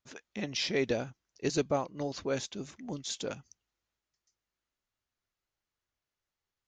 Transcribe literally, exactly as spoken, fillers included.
Enschede is about northwest of Munster.